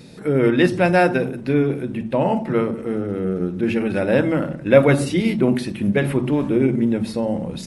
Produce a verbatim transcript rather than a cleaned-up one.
Euh, l'esplanade de, du temple euh, de Jérusalem, la voici, donc c'est une belle photo de mille neuf cent